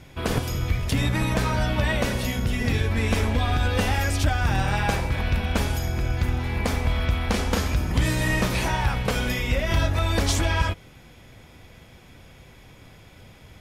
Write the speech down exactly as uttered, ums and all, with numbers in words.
Give it all away if you give me one last try. We live happily ever try.